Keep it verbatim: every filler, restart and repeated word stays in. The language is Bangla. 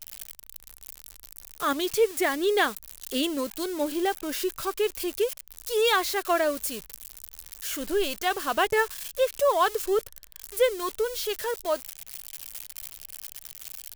আমি ঠিক জানি না এই নতুন মহিলা প্রশিক্ষকের থেকে কী আশা করা উচিত। শুধু এটা ভাবাটা একটু অদ্ভুত যে নতুন শেখার পদ্ধতি